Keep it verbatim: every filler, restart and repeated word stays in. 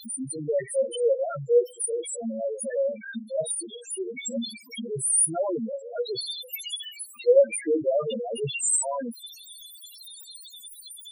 Something like that, I'm very personal, and I'm just knowing that I just, I just, I just,